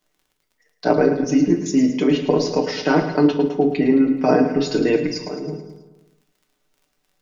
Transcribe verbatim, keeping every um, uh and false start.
Dabei besiedelt sie durchaus auch stark anthropogen beeinflusste Lebensräume.